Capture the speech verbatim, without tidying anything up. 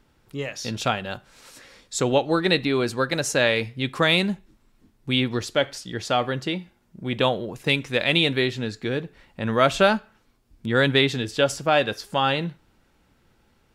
Yes. In China. So what we're going to do is we're going to say, Ukraine, we respect your sovereignty. We don't think that any invasion is good. And Russia, your invasion is justified. That's fine.